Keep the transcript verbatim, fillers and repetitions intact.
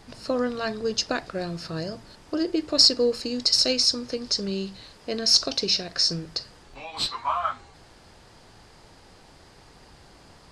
foreign language background file, would it be possible for you to say something to me in a Scottish accent? What's the man?